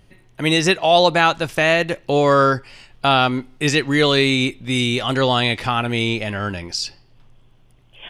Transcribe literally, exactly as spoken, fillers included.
I mean, is it all about the Fed, or um, is it really the underlying economy and earnings?